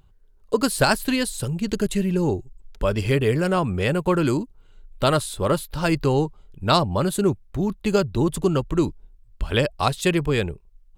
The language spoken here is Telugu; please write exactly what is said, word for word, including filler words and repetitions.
ఒక శాస్త్రీయ సంగీత కచేరీలో పదిహేడేళ్ల నా మేనకోడలు తన స్వర స్థాయితో నా మనసును పూర్తిగా దోచుకున్నప్పుడు భలే ఆశ్చర్యపోయాను.